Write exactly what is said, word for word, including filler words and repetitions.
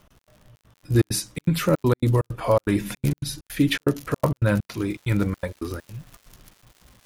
These intra-Labour Party themes feature prominently in the magazine.